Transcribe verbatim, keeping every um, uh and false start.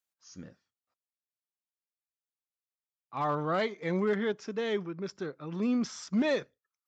Smith. All right, and we're here today with Mister Aleem Smith.